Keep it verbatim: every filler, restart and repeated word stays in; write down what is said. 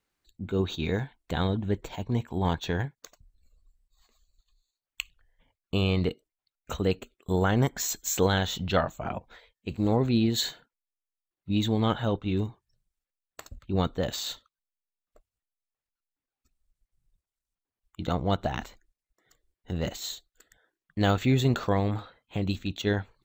go here, download the Technic launcher, and click Linux slash jar file. Ignore these. These will not help you. You want this. You don't want that. This. Now, if you're using Chrome, handy feature,